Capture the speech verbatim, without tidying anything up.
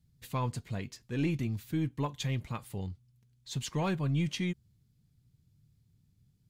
Farm to Plate, the leading food blockchain platform. Subscribe on YouTube.